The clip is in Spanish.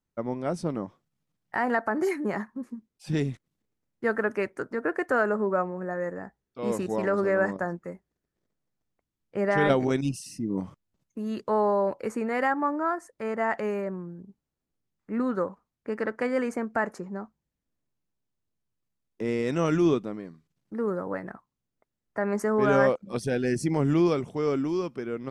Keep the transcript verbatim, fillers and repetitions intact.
¿Among Us o no? Ah, en la pandemia. Sí, Yo creo que, to- yo creo que todos lo jugamos, la verdad. Y todos sí, sí lo jugamos jugué Among Us. bastante. Yo Era, era buenísimo. sí, o eh, si no era Among Us, era em, Ludo, que creo que a ella le dicen parches, ¿no? Eh, no, Ludo también. Ludo, bueno, también se jugaba. Pero, o sea, le decimos Ludo al juego Ludo, pero no